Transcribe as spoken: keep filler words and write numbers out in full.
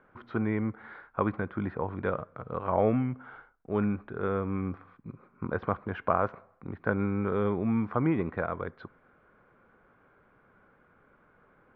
zu nehmen, habe ich natürlich auch wieder Raum und ähm, es macht mir Spaß, mich dann äh, um Familiencare-Arbeit zu kümmern.